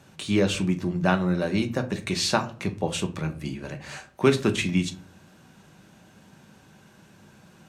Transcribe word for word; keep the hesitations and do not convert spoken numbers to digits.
chi ha subito un danno nella vita perché sa che può sopravvivere. Questo ci dice